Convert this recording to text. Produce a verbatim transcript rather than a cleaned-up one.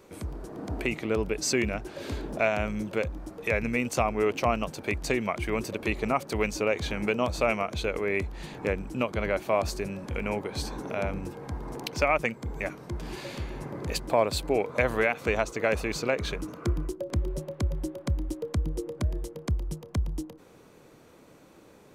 peak a little bit sooner, um, but yeah, in the meantime we were trying not to peak too much. We wanted to peak enough to win selection, but not so much that we yeah not going to go fast in, in August. Um, so I think yeah, it's part of sport. Every athlete has to go through selection.